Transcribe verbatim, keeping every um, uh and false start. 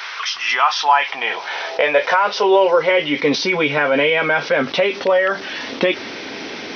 Looks just like new. In the console overhead, you can see we have an A M F M tape player. Take